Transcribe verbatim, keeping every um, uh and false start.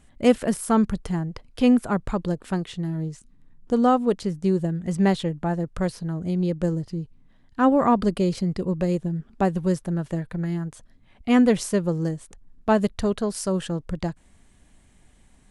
If, as some pretend, kings are public functionaries, the love which is due them is measured by their personal amiability, our obligation to obey them by the wisdom of their commands, and their civil list by the total social production.